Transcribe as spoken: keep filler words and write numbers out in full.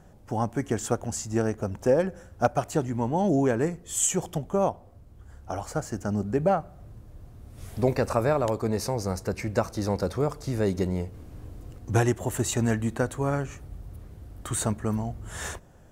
pour un peu qu'elle soit considérée comme telle, à partir du moment où elle est sur ton corps. Alors ça, c'est un autre débat. Donc à travers la reconnaissance d'un statut d'artisan tatoueur, qui va y gagner? Bah, les professionnels du tatouage, tout simplement.